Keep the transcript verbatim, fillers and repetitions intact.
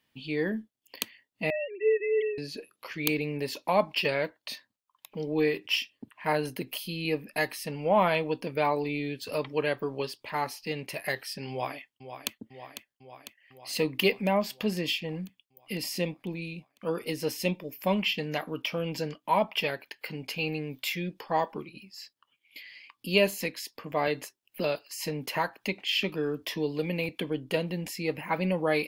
here, and it is creating this object which has the key of x and y with the values of whatever was passed into x and y. Y, y, y, y. So get mouse position is simply or is a simple function that returns an object containing two properties. E S X provides the syntactic sugar to eliminate the redundancy of having to write